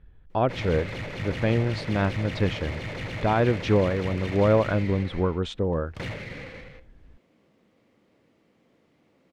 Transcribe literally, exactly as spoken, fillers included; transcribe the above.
Oughtred, the famous mathematician, died of joy when the royal emblems were restored.